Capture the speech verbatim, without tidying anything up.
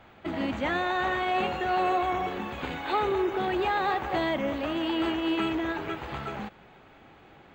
जाए तो हमको याद कर लेना।